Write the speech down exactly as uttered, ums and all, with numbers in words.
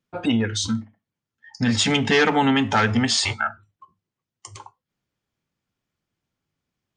Pierce, nel cimitero monumentale di Messina.